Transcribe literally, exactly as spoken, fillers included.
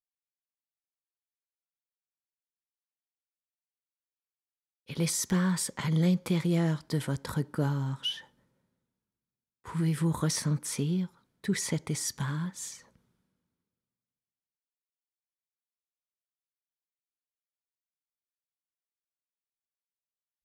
Et l'espace à l'intérieur de votre gorge, pouvez-vous ressentir tout cet espace?